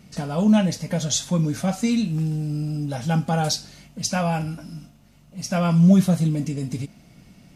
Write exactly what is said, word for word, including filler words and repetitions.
cada una. En este caso fue muy fácil, las lámparas estaban, estaban muy fácilmente identificadas.